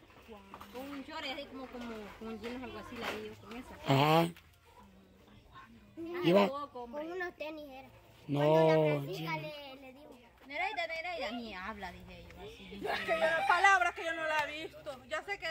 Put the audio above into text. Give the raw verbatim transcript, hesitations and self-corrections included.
Wow. Un chore así como, como con llenos, algo así, la digo con eso. Ajá. Iba con unos tenis era. No. Cuando la chica le, le digo. Nereida, Nereida, ni habla, dije yo así. Es que yo, palabras que yo no la he visto. Ya sé que